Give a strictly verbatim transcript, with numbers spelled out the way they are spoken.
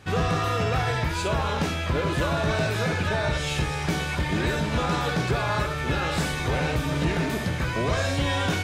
The lights on, there's always a catch. In the darkness when you, when you